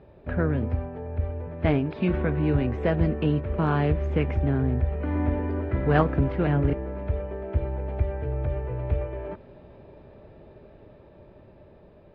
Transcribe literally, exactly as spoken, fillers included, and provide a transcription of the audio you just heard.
current. Thank you for viewing seven eight five six nine. Welcome to Ellie.